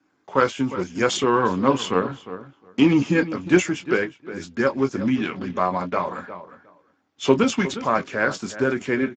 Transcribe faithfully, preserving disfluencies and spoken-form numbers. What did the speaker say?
questions with yes, sir, or no, sir. Any hint of disrespect is dealt with immediately by my daughter. So this week's podcast is dedicated